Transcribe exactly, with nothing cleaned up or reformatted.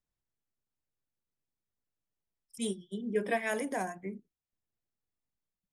Sim, de outra realidade.